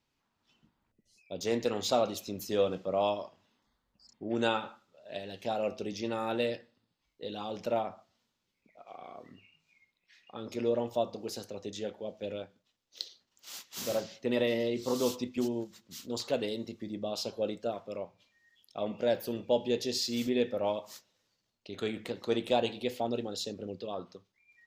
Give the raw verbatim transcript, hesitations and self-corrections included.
La gente non sa la distinzione, però una è la carrot originale e l'altra, ah, anche loro hanno fatto questa strategia qua per, per tenere i prodotti più non scadenti, più di bassa qualità, però a un prezzo un po' più accessibile, però che con i ricarichi che fanno rimane sempre molto alto.